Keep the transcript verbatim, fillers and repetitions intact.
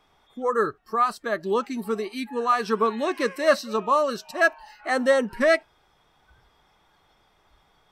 quarter prospect looking for the equalizer, but look at this as the ball is tipped and then picked.